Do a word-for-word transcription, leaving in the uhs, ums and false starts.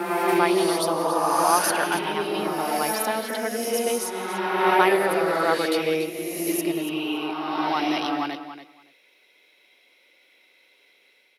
finding yourself a little lost or unhappy in the lifestyle photography space, my interview with Robert today is going to be one that you want to